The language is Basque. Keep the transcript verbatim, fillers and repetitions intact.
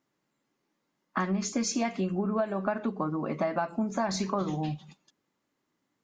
Anestesiak ingurua lokartuko du eta ebakuntza hasiko dugu.